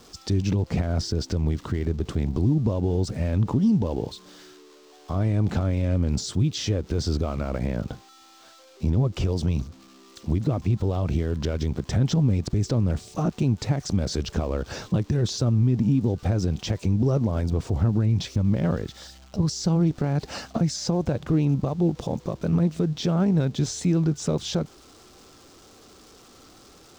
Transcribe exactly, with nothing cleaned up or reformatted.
digital caste system we've created between blue bubbles and green bubbles. I am Kayam, and sweet shit, this has gotten out of hand. You know what kills me? We've got people out here judging potential mates based on their fucking text message color, like there's some medieval peasant checking bloodlines before arranging a marriage. Oh, sorry, Brad. I saw that green bubble pop up and my vagina just sealed itself shut.